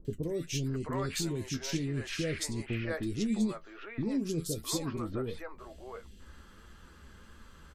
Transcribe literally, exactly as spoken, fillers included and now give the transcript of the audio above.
к прочным прочным течению счастья и полноты жизни нужно совсем другое.